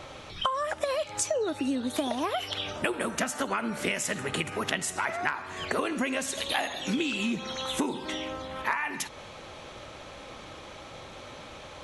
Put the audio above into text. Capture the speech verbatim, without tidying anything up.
Are there two of you there? No, no, just the one fierce and wicked wooden sprite. Now, go and bring us, uh, me, food. And